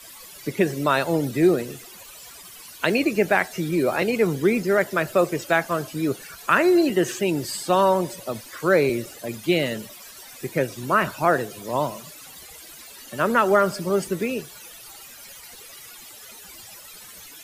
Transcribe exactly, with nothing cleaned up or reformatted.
because of my own doing. I need to get back to you. I need to redirect my focus back onto you. I need to sing songs of praise again because my heart is wrong. And I'm not where I'm supposed to be.